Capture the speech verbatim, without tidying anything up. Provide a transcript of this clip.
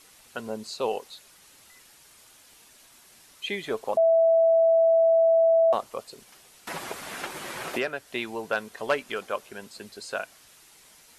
and then sort. Choose your quantity Start button. The M F D will then collate your documents into set.